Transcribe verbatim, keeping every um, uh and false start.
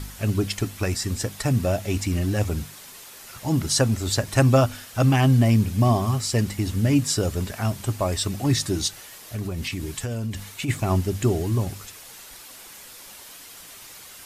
and which took place in September eighteen eleven. On the seventh of September, a man named Ma sent his maidservant out to buy some oysters, and when she returned, she found the door locked.